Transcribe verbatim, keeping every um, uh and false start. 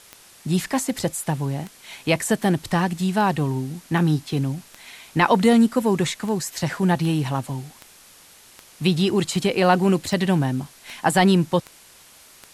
Dívka si představuje, jak se ten pták dívá dolů, na mítinu, na obdélníkovou doškovou střechu nad její hlavou. Vidí určitě i lagunu před domem a za ním pod